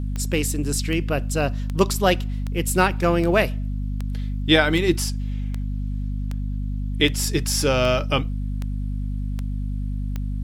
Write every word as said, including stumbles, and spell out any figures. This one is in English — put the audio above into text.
space industry, but uh, looks like it's not going away. Yeah, I mean, it's it's it's uh, um,